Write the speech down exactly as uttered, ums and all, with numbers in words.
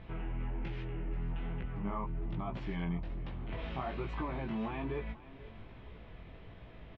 No, not seeing any. All right, let's go ahead and land it.